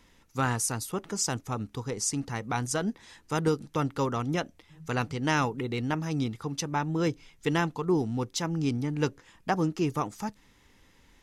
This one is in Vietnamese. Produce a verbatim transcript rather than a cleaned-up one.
và sản xuất các sản phẩm thuộc hệ sinh thái bán dẫn và được toàn cầu đón nhận, và làm thế nào để đến năm hai nghìn không trăm ba mươi, Việt Nam có đủ một trăm nghìn nhân lực đáp ứng kỳ vọng phát